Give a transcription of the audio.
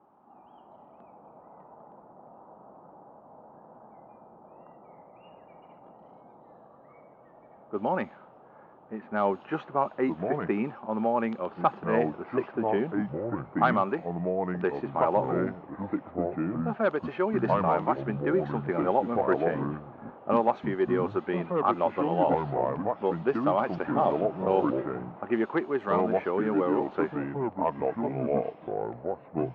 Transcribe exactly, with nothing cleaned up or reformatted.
Good morning. It's now just about eight fifteen on the morning of Saturday, the sixth of June. I'm Andy. On the morning this is my allotment. A fair bit to show you this time. I've actually been doing something on the allotment for a change. I know the last few videos have been, I've not done a lot, but this time I actually have. So I'll give you a quick whiz round and show you where we're up to. I've not done a lot, so